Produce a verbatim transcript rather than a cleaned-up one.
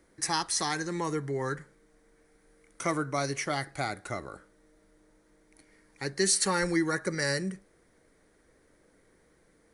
top side of the motherboard covered by the trackpad cover. At this time, we recommend